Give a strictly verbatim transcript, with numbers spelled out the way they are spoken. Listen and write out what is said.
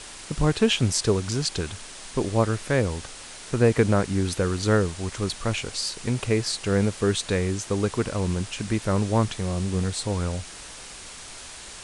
The partition still existed, but water failed, for they could not use their reserve, which was precious, in case during the first days the liquid element should be found wanting on lunar soil.